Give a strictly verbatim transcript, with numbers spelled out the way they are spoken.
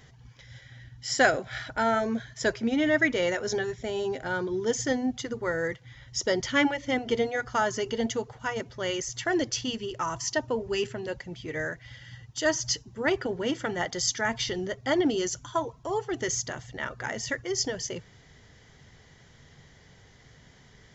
So, um, so communion every day, that was another thing. Um, listen to the Word, spend time with Him, get in your closet, get into a quiet place, turn the T V off, step away from the computer, just break away from that distraction. The enemy is all over this stuff now, guys. There is no safe